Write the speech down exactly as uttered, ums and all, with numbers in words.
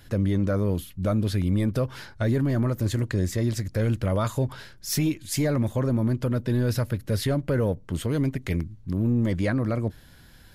también dado, dando seguimiento. Ayer me llamó la atención lo que decía ahí el secretario del Trabajo. Sí, sí, a lo mejor de momento no ha tenido esa afectación, pero pues obviamente que en un mediano, largo